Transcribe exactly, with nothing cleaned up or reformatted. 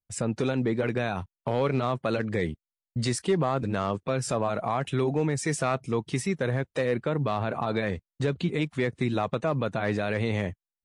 संतुलन बिगड़ गया और नाव पलट गई, जिसके बाद नाव पर सवार आठ लोगों में से सात लोग किसी तरह तैरकर बाहर आ गए, जबकि एक व्यक्ति लापता बताए जा रहे हैं।